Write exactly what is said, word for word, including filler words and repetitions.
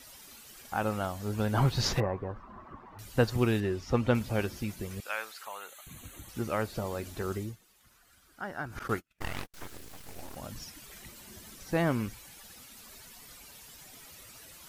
I don't know. There's really not much to say, I guess. That's what it is. Sometimes it's hard to see things. I always call it this art style like dirty. I I'm free. Once Sam